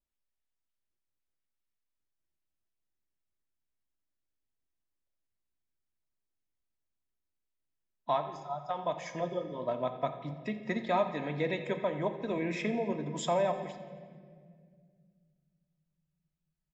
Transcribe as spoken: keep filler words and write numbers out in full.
Abi zaten bak şuna döndü olay. Bak bak gittik dedik ki abi dedim gerek yok. Yok dedi öyle şey mi olur dedi. Bu sana yapmıştı.